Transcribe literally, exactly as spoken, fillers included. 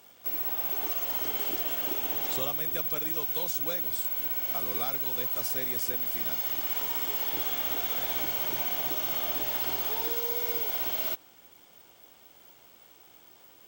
Solamente han perdido dos juegos a lo largo de esta serie semifinal.